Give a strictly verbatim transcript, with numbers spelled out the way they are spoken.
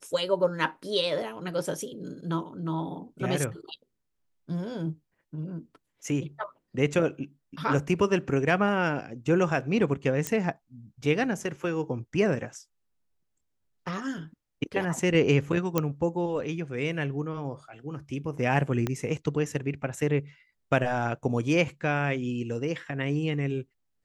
fuego con una piedra, una cosa así, no, no, no me Claro, sale. Mm, mm. sí. Está- De hecho, l- los Ajá. tipos del programa yo los admiro porque a veces a- llegan a hacer fuego con piedras. Ah, Llegan a claro. hacer eh, fuego con un poco, ellos ven algunos, algunos tipos de árboles y dicen, esto puede servir para hacer, eh, para como yesca y lo dejan ahí en el,